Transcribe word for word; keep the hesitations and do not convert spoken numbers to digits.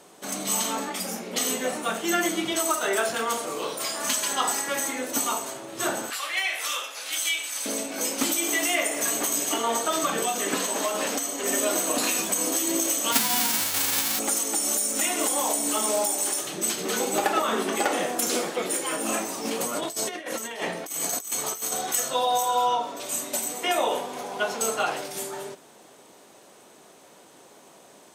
いいですか。左利きの方いらっしゃいます？あ、左利きですか。じゃあとりあえず利き利き手であのタンバリン割ってちょっと割ってみてください。あの手のあの奥側に向けてそしてですね、えっと手を出してください。